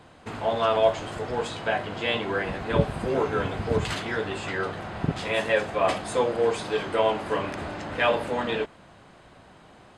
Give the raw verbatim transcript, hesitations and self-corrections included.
online auctions for horses back in January and have held four during the course of the year this year, and have uh, sold horses that have gone from California to